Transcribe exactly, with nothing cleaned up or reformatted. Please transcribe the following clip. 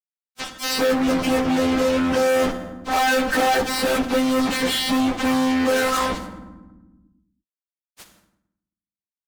I've got something interesting to know.